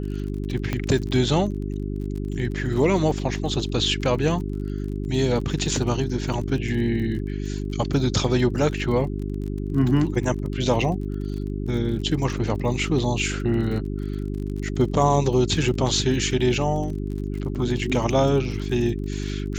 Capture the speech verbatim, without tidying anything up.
depuis peut-être deux ans. Et puis voilà, moi franchement ça se passe super bien. Mais après tu sais ça m'arrive de faire un peu du un peu de travail au black, tu vois, pour, mmh. pour gagner un peu plus d'argent. Euh, tu sais moi je peux faire plein de choses, hein. Je, je peux peindre, tu sais je peins chez les gens, je peux poser du carrelage, je fais je